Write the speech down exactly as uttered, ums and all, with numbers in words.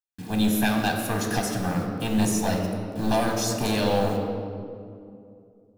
when you found that first customer in this like large scale